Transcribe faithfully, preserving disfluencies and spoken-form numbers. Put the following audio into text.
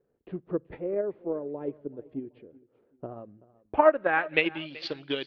to prepare for a life in the future. Um, Part of that may be some good